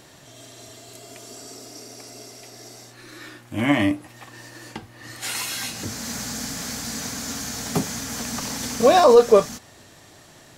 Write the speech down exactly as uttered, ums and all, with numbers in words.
Alright. Well, look what